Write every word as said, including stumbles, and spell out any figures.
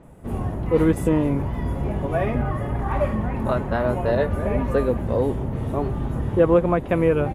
What are we seeing? What, that out there? It's like a boat. Oh. Yeah, but look at my camera.